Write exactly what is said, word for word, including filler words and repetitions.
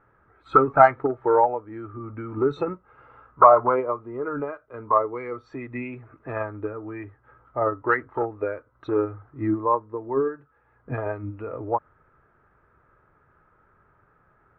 So thankful for all of you who do listen by way of the internet and by way of C D, and uh, we are grateful that uh, you love the Word and uh, want